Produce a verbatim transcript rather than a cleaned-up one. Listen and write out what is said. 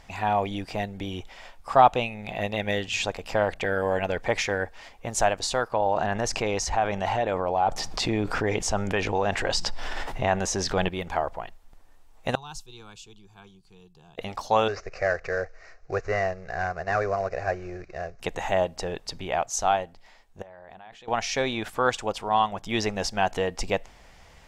how you can be cropping an image like a character or another picture inside of a circle, and in this case having the head overlapped to create some visual interest. And this is going to be in PowerPoint. In the last video I showed you how you could uh, enclose the character within, um, and now we want to look at how you uh, get the head to, to be outside there. And I actually want to show you first what's wrong with using this method to get